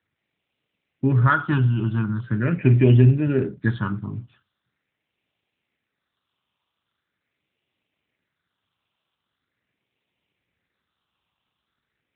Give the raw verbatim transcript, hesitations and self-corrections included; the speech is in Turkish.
Bu herkes özelinde söylüyorum. Türkiye özelinde de geçerli tabii ki.